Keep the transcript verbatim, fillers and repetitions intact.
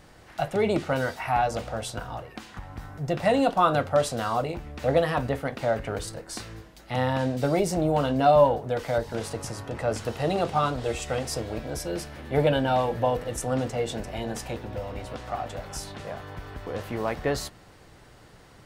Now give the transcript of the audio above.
A three D printer has a personality. Depending upon their personality, they're going to have different characteristics. And the reason you want to know their characteristics is because depending upon their strengths and weaknesses, you're going to know both its limitations and its capabilities with projects. Yeah. If you like this,